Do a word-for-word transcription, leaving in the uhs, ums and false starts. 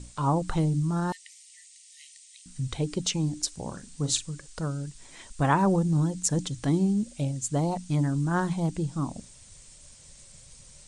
I'll pay my and take a chance for it, whispered a third, but I wouldn't let such a thing as that enter my happy home.